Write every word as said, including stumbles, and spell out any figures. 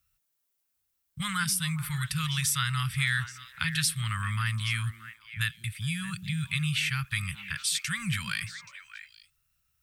One last thing before we totally sign off here, I just want to remind you that if you do any shopping at Stringjoy,